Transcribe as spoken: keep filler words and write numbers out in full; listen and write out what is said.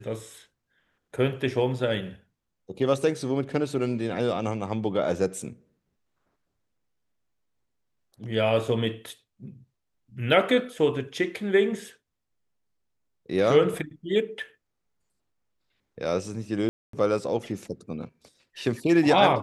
Das könnte schon sein. Okay, was denkst du, womit könntest du denn den einen oder anderen Hamburger ersetzen? Ja, so mit Nuggets oder Chicken Wings, schön Ja? frittiert. Ja, das ist nicht die Lösung, weil da ist auch viel Fett drin. Ich empfehle dir einfach, Ah,